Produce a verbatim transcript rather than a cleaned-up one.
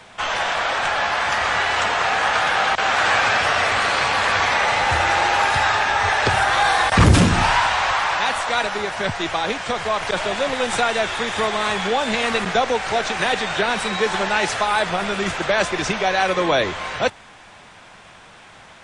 Got to be a fifty-five. He took off just a little inside that free throw line, one-handed and double clutch it. Magic Johnson gives him a nice five underneath the basket as he got out of the way. Let's